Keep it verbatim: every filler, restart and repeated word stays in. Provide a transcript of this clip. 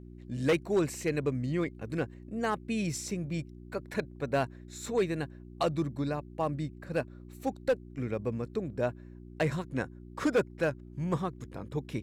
ꯂꯩꯀꯣꯜ ꯁꯦꯟꯅꯕ ꯃꯤꯑꯣꯏ ꯑꯗꯨꯅ ꯅꯥꯄꯤ ꯁꯤꯡꯕꯤ ꯀꯛꯊꯠꯄꯗ ꯁꯣꯏꯗꯅ ꯑꯗꯨꯔꯒꯨꯂꯥꯞ ꯄꯥꯝꯕꯤ ꯈꯔ ꯐꯨꯛꯇꯠꯂꯨꯔꯕ ꯃꯇꯨꯡꯗ ꯑꯩꯍꯥꯛꯅ ꯈꯨꯗꯛꯇ ꯃꯍꯥꯛꯄꯨ ꯇꯥꯟꯊꯣꯛꯈꯤ ꯫